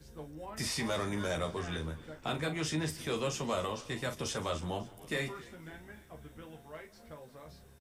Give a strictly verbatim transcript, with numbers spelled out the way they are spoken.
τη σήμερον ημέρα, όπως λέμε. Αν κάποιος είναι στοιχειωδώς σοβαρός και έχει αυτοσεβασμό και